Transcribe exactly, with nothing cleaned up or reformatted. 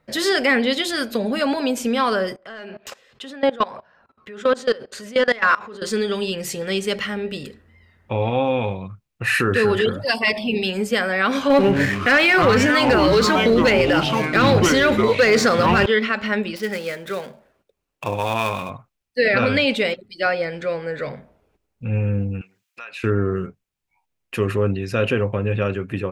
就是感觉就是总会有莫名其妙的，嗯，就是那种，比如说是直接的呀，或者是那种隐形的一些攀比。哦，是对，我觉得是是，这个还挺明显的。然后，嗯然后因为我是那个我是湖北的，然后其实湖北省的话，就是它攀比是很严重，哦，对，然后那内卷也比较严重那种。嗯，那是就是说你在这种环境下就比较